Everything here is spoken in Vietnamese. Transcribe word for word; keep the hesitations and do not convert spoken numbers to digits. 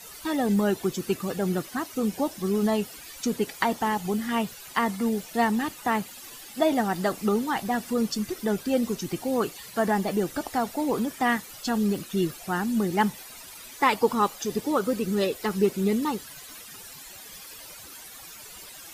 Theo lời mời của Chủ tịch Hội đồng lập pháp Vương quốc Brunei, Chủ tịch i pê a bốn mươi hai Abdul Rahmat Tai, đây là hoạt động đối ngoại đa phương chính thức đầu tiên của Chủ tịch Quốc hội và đoàn đại biểu cấp cao Quốc hội nước ta trong nhiệm kỳ khóa mười lăm. Tại cuộc họp, Chủ tịch Quốc hội Vương Đình Huệ đặc biệt nhấn mạnh